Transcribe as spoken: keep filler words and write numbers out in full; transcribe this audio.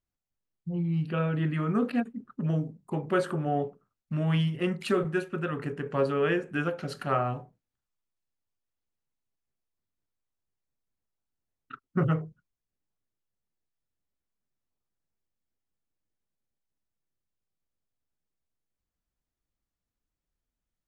Y Gabriel, y vos no quedaste como, como, pues como muy en shock después de lo que te pasó de, de esa cascada.